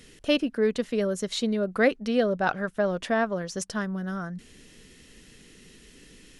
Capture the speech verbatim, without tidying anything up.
Katie grew to feel as if she knew a great deal about her fellow travelers as time went on.